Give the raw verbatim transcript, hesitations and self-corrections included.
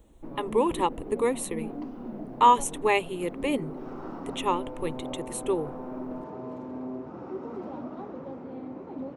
and brought up at the grocery. Asked where he had been, the child pointed to the store.